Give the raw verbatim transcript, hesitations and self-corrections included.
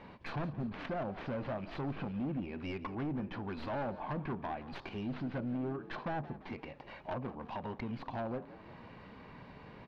Trump himself says on social media the agreement to resolve Hunter Biden's case is a mere traffic ticket. Other Republicans call it